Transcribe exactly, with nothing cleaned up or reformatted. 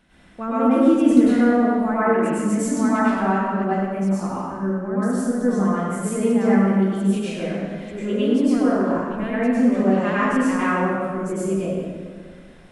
While making these internal inquiries, Missus Marsh got the weapons off her worn slippers on and sitting down in the easy chair, drew into her lap, preparing to enjoy a happy hour of her busy day.